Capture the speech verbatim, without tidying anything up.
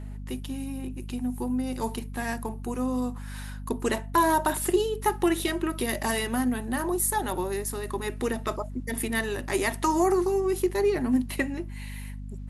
que, que no come o que está con puro, con puras papas fritas, por ejemplo, que además no es nada muy sano, porque eso de comer puras papas fritas al final hay harto gordo vegetariano, ¿me entiendes?